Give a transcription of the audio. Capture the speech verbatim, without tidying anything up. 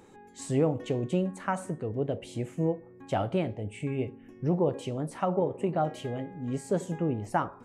使用酒精擦拭狗狗的皮肤、脚垫等区域，如果体温超过最高体温一摄氏度以上，